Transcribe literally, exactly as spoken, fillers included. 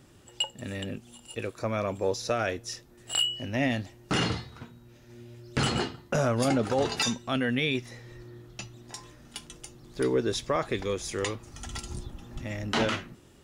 and then it, it'll come out on both sides. And then uh, run the bolt from underneath through where the sprocket goes through, and uh,